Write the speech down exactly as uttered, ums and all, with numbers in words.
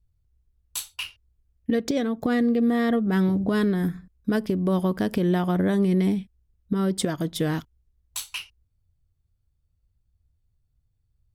Lutino kwan gimaro bango gwana ma kiboko ka kiloko rangine ma ocwak ocwak.